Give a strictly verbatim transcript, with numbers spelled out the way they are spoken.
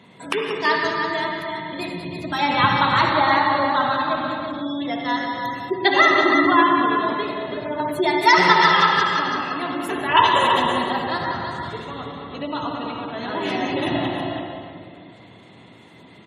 Gitu kan maksudnya. Jadi, jadi supaya gampang aja perumpamaannya begitu ya kan. Buat jadi beberapa kesian ya. Ini buset dah. Itu mah oke pertanyaan.